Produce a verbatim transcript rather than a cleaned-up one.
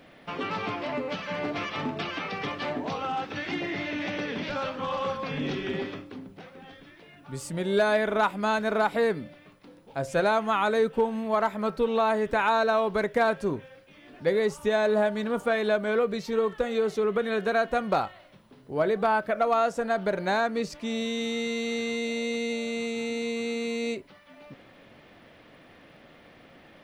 بسم الله الرحمن الرحيم. السلام عليكم ورحمة الله تعالى وبركاته. dhegaystayaal hamin ma fayla meelo bishiroogtan iyo sulban ila daratanba waliba ka dhawaasana barnaamijkii